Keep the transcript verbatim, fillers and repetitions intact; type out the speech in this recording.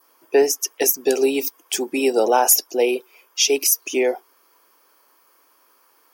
This is believed to be the last play Shakespeare